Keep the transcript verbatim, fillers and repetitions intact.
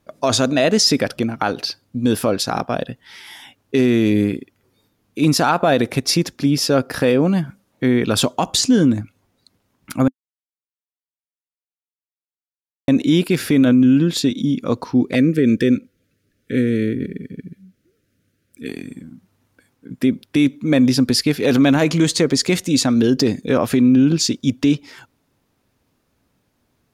og sådan er det sikkert generelt med folks arbejde. Øh, ens arbejde kan tit blive så krævende, øh, eller så opslidende, og man ikke finder nydelse i at kunne anvende den øh, øh, det, det man ligesom beskæftiger, altså man har ikke lyst til at beskæftige sig med det og finde nydelse i det,